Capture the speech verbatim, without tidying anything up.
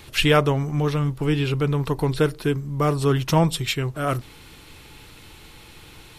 przyjadą, możemy powiedzieć, że będą to koncerty bardzo liczących się artystów.